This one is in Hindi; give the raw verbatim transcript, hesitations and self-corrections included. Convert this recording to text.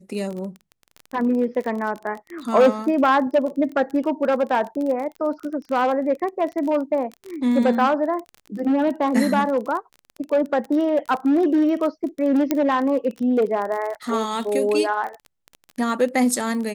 दिया वो। स्वामी जी से करना होता है। और हाँ उसके बाद जब अपने पति को पूरा बताती है तो उसको ससुराल वाले देखा कैसे बोलते हैं कि हम्म बताओ जरा, दुनिया में पहली बार होगा कि कोई पति अपनी बीवी को उसके प्रेमी से मिलाने इटली ले जा रहा है। हाँ ओहो क्योंकि यार, यहाँ पे पहचान गई